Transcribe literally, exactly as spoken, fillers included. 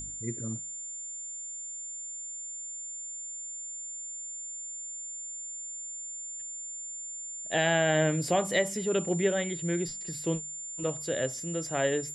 Metern. Ähm, sonst esse ich oder probiere eigentlich möglichst gesund auch zu essen. Das heißt,